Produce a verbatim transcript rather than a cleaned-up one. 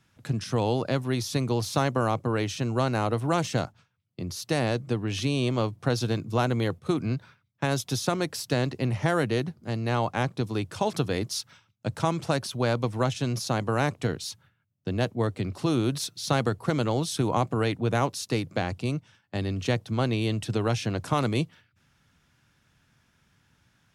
control every single cyber operation run out of Russia. Instead, the regime of President Vladimir Putin has to some extent inherited and now actively cultivates a complex web of Russian cyber actors. The network includes cyber criminals who operate without state backing and inject money into the Russian economy,